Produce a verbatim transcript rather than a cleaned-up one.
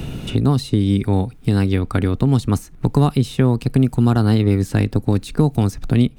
の シーイーオー 柳岡亮と申します。僕は一生客に困らないウェブサイト構築をコンセプトに